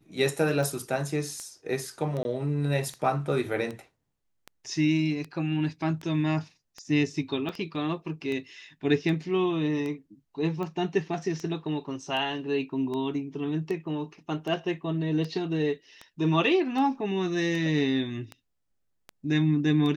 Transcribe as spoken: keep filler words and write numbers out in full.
Y esta de la sustancia es, es como un espanto diferente. Sí, es como un espanto más sí, psicológico, ¿no? Porque, por ejemplo, eh, es bastante fácil hacerlo como con sangre y con gore, y realmente como que espantaste con el hecho de, de morir, ¿no? Como de, de, de morir.